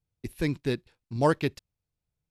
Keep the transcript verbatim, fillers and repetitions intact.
I think that market